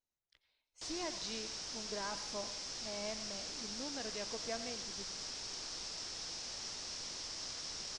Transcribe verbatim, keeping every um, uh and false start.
Sia G un grafo e M il numero di accoppiamenti di